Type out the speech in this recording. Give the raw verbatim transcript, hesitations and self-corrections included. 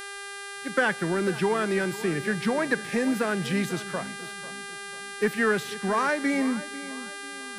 Get back to, we're in the joy on the unseen. If your joy depends on Jesus Christ, if you're ascribing